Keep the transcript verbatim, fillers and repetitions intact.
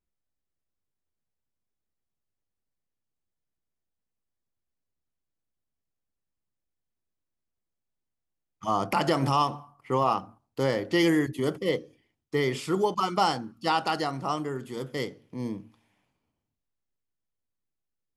啊，大酱汤是吧？对，这个是绝配。对，石锅拌饭加大酱汤，这是绝配。嗯。